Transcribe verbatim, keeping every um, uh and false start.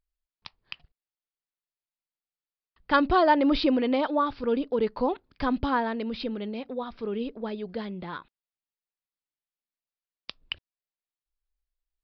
Kampala ni muciĩ munene wa bũrũri ũrĩkũ? Kampala ni muciĩ munene wa bũrũri wa Uganda.